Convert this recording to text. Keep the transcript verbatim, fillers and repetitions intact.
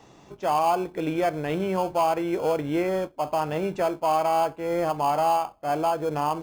चाल क्लियर नहीं हो पा रही और ये पता नहीं चल पा रहा कि हमारा पहला जो नाम